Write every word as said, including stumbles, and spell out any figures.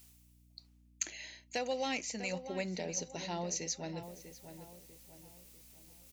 There were lights in the upper windows of the houses when the